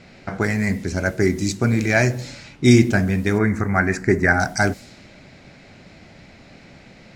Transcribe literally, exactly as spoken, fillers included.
pueden empezar a pedir disponibilidades, y también debo informarles que ya